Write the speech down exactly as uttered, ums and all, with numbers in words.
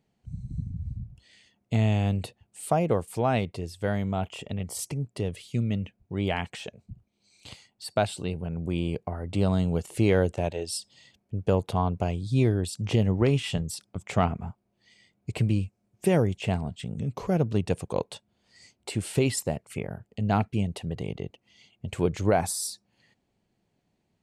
And fight or flight is very much an instinctive human reaction, especially when we are dealing with fear that has been built on by years, generations of trauma. It can be very challenging, incredibly difficult to face that fear and not be intimidated, and to address